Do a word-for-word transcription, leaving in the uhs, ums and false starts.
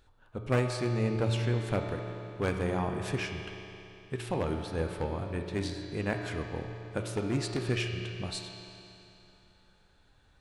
a place in the industrial fabric where they are efficient. It follows, therefore, and it is inexorable, that the least efficient must